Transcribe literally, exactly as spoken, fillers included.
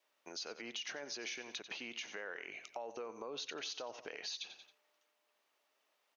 of each transition to Peach vary, although most are stealth-based.